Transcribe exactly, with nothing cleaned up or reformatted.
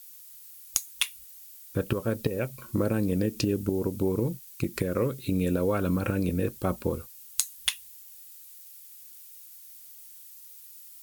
Latuke adek ma rangine tye buruburu kiketo i nge lawala ma rangine purple.